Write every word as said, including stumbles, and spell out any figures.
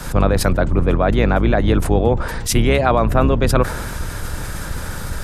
zona de Santa Cruz del Valle, en Ávila. Allí el fuego sigue avanzando pese a los